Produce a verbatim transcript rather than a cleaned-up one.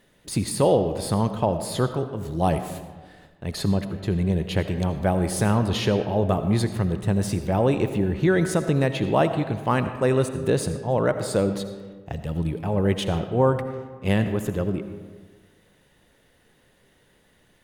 See Soul with a song called Circle of Life. Thanks so much for tuning in and checking out Valley Sounds, a show all about music from the Tennessee Valley. If you're hearing something that you like, you can find a playlist of this and all our episodes at W L R H dot org and with the W